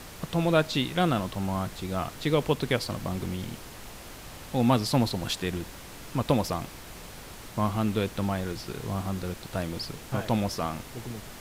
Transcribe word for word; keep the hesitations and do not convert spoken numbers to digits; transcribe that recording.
友達ランナーの友達が違うポッドキャストの番組をまずそもそもしている、まあ、トモさんひゃくマイルズ、ひゃくタイムズのトモさん、はい、僕も